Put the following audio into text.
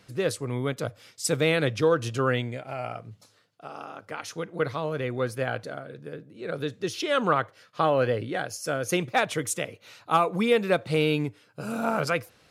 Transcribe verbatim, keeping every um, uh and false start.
this when we went to Savannah, Georgia during, um, uh, gosh, what what holiday was that? Uh, the, you know, the, the Shamrock holiday. Yes, uh, Saint Patrick's Day. Uh, we ended up paying, uh, it was like